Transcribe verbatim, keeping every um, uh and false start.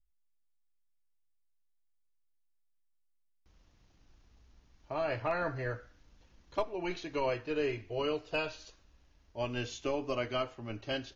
Hi, Hiram here. A couple of weeks ago I did a boil test on this stove that I got from Intense